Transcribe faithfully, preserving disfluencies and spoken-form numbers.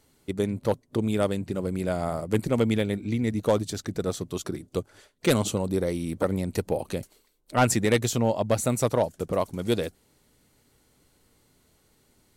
ventottomila, ventinovemila, ventinovemila linee di codice scritte dal sottoscritto, che non sono, direi, per niente poche, anzi direi che sono abbastanza troppe, però come vi ho detto